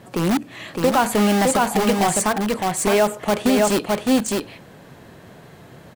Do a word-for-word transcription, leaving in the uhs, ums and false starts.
ting tuka sungin na sa kungi kosak layoff pot hiji pot hiji